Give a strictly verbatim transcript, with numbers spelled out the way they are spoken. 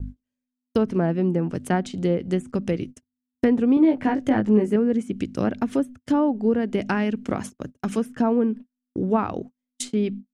Tot mai avem de învățat și de descoperit. Pentru mine, cartea Dumnezeul risipitor a fost ca o gură de aer proaspăt. A fost ca un wow. Și